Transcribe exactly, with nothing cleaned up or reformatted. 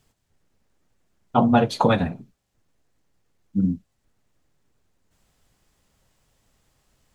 あんまり聞こえない。うん。